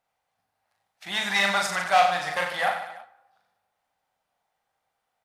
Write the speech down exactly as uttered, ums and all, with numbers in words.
Fees reimbursement का आपने जिक्र किया।